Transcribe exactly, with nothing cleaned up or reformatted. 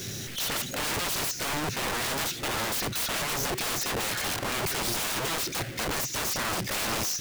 Todos están formados por homosexuales de clase baja, muchos de ellos activistas sindicales.